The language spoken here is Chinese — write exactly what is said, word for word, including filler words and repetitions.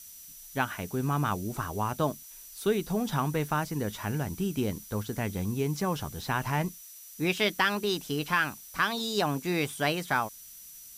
让海龟妈妈无法挖洞，所以通常被发现的产卵地点都是在人烟较少的沙滩。于是当地提倡糖衣泳具随手。